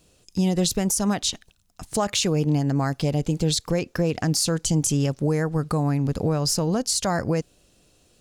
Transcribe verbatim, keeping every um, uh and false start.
you know, there's been so much fluctuating in the market. I think there's great, great uncertainty of where we're going with oil. So let's start with